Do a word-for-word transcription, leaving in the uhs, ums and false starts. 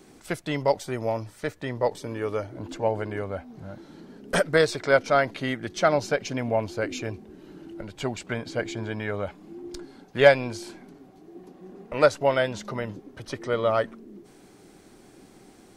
fifteen boxes in one, fifteen boxes in the other, and twelve in the other. Right. Basically, I try and keep the channel section in one section and the two splint sections in the other. The ends, unless one end's coming particularly like